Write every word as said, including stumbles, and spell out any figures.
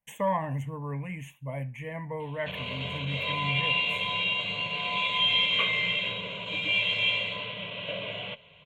songs were released by Jambo Records and became hits.